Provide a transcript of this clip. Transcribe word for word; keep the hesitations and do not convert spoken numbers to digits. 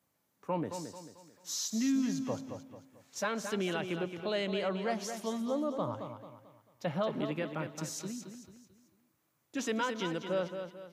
Promise. Snooze button. Sounds to me like it would play me a restful lullaby to help me to get back to sleep. Just imagine the person...